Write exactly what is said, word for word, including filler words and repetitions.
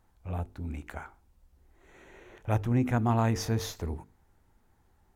Latunika. Latunika mala aj sestru.